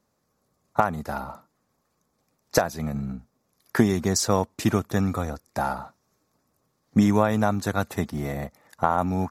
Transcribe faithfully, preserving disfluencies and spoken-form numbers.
아니다. 짜증은 그에게서 비롯된 거였다. 미화의 남자가 되기에 아무